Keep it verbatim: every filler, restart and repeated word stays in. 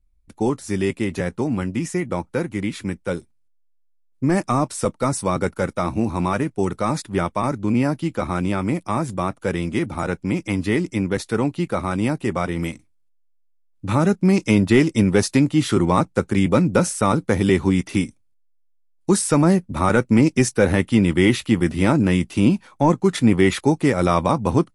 Coat जिले के जैतो मंडी से डॉक्टर गिरीश मित्तल। मैं आप सबका स्वागत करता हूं हमारे पॉडकास्ट व्यापार दुनिया की कहानियां में। आज बात करेंगे भारत में एंजेल इन्वेस्टरों की कहानियां के बारे में। भारत में एंजेल इन्वेस्टिंग की शुरुआत तकरीबन दस साल पहले हुई थी। उस समय भारत में इस तरह की निवेश की विधियां नई थीं और कुछ निवेशकों के अलावा बहुत